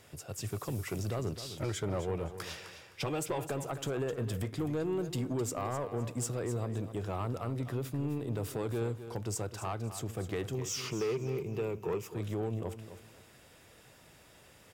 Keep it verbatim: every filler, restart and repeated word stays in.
Herzlich willkommen, schön, dass Sie da sind. Dankeschön, Herr Rode. Schauen wir erstmal auf ganz aktuelle Entwicklungen. Die U S A und Israel haben den Iran angegriffen. In der Folge kommt es seit Tagen zu Vergeltungsschlägen in der Golfregion. Auf